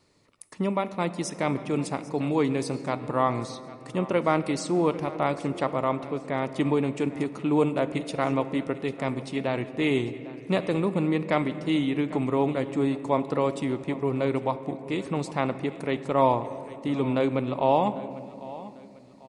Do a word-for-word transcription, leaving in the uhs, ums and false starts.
ខ្ញុំបានខ្លាចជាសកម្មជនសហគមន៍មួយនៅសង្កាត់ Bronx ខ្ញុំត្រូវបានគេសួរថាតើខ្ញុំចាប់អារម្មណ៍ធ្វើការជាមួយនឹងជនភៀសខ្លួនដែលភាគច្រើនមកពីប្រទេសកម្ពុជាដែរឬទេអ្នកទាំងនោះមិនមានកម្មវិធីឬគម្រោងដែលជួយគាំទ្រជីវភាពរស់នៅរបស់ពួកគេក្នុងស្ថានភាពក្រីក្រទីលំនៅមិនល្អ